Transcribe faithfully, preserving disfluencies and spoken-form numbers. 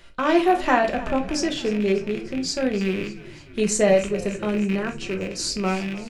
I have had a proposition made me concerning you, he said with an unnatural smile.